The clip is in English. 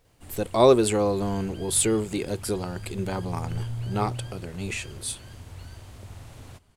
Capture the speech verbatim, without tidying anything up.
that all of Israel alone will serve the exarch in Babylon, not other nations.